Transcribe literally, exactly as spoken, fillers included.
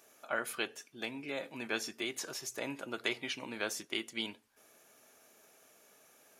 Alfred Lengle, Universitätsassistent an der Technischen Universität Wien.